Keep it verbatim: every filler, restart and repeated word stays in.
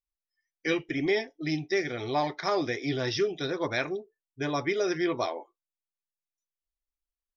El primer l'integren l'alcalde i la junta de govern de la vila de Bilbao.